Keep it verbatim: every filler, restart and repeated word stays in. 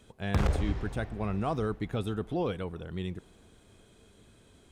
and to protect one another because they're deployed over there, meaning